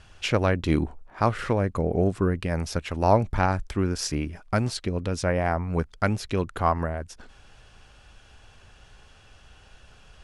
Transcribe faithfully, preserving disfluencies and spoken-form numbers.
shall I do? How shall I go over again such a long path through the sea, unskilled as I am with unskilled comrades?